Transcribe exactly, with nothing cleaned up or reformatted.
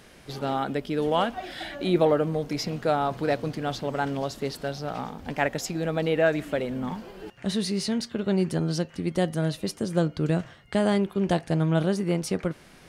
d'aquí d'Olot i valorem moltíssim que poder continuar celebrant les festes, eh, encara que sigui d'una manera diferent, no? Associacions que organitzen les activitats de les festes d'Altura cada any contacten amb la residència per